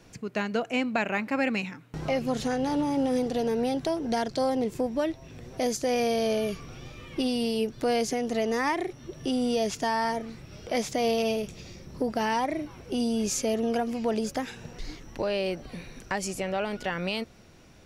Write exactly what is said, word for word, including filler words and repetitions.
Disputando en Barranca Bermeja. Esforzándonos en los entrenamientos, dar todo en el fútbol, este, y pues entrenar y estar, este, jugar y ser un gran futbolista. Pues asistiendo a los entrenamientos.